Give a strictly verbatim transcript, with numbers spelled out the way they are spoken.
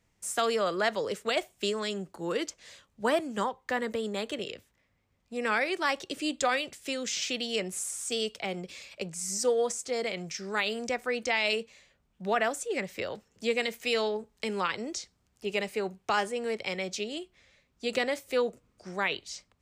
cellular level, if we're feeling good, we're not going to be negative. You know, like if you don't feel shitty and sick and exhausted and drained every day, what else are you going to feel? You're going to feel enlightened. You're going to feel buzzing with energy. You're going to feel great.